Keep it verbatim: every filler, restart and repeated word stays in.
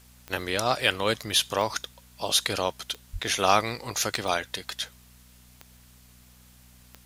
in einem Jahr erneut missbraucht, ausgeraubt, geschlagen und vergewaltigt.